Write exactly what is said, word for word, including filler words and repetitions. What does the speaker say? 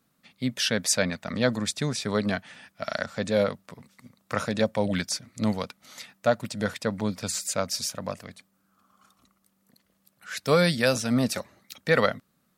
И пиши описание там. Я грустил сегодня, ходя, проходя по улице. Ну вот. Так у тебя хотя бы будут ассоциации срабатывать. Что я заметил? Первое.